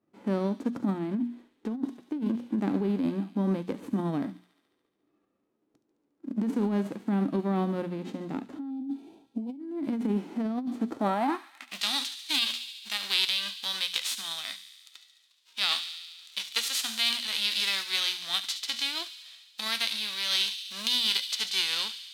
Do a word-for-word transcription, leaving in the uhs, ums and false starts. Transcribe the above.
hill to climb, don't think that waiting will make it smaller. This was from overall motivation dot com. When there is a hill to climb, don't think that waiting will make it smaller. Yo, if this is something that you either really want to do or that you really need to do,